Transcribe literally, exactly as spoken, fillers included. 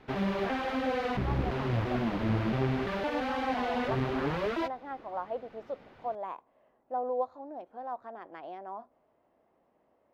พนักงานของเราให้ดีที่สุดทุกคนแหละเรารู้ว่าเขาเหนื่อยเพื่อเราขนาดไหนอะเนาะ